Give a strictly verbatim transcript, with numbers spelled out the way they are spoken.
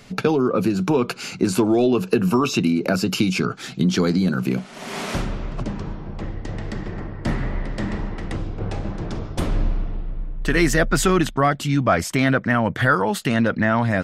pillar of his book is the role of adversity as a teacher. Enjoy the interview. Today's episode is brought to you by Stand Up Now Apparel. Stand Up Now has